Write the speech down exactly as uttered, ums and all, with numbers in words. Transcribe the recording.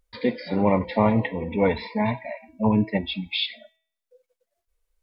Sticks, and when I'm trying to enjoy a snack, I have no intention of sharing.